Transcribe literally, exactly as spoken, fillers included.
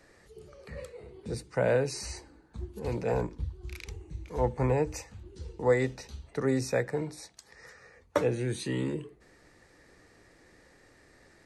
Just press and then open it. Wait three seconds. As you see,